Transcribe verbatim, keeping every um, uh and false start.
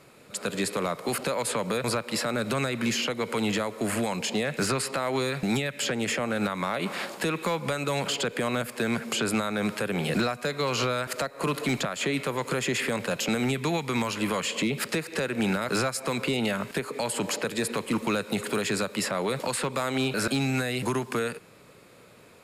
czterdziestolatków, te osoby zapisane do najbliższego poniedziałku włącznie zostały nie przeniesione na maj, tylko będą szczepione w tym przyznanym terminie. Dlatego, że w tak krótkim czasie i to w okresie świątecznym nie byłoby możliwości w tych terminach zastąpienia tych osób czterdziestokilkuletnich, które się zapisały, osobami z innej grupy